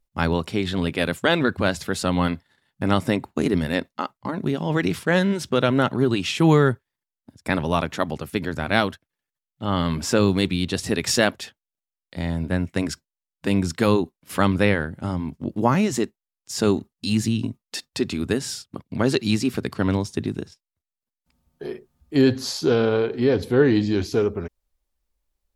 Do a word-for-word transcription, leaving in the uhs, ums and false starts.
I will occasionally get a friend request for someone, and I'll think, wait a minute, aren't we already friends? But I'm not really sure. It's kind of a lot of trouble to figure that out. Um, so maybe you just hit accept, and then things things go from there. Um, why is it so easy t- to do this? Why is it easy for the criminals to do this? It's uh, yeah, it's very easy to set up an